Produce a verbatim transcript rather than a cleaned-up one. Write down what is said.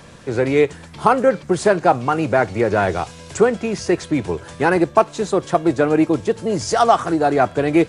के जरिए hundred percent का मनी बैक दिया जाएगा। छब्बीस पीपल यानी कि पच्चीस और छब्बीस जनवरी को जितनी ज्यादा खरीदारी आप करेंगे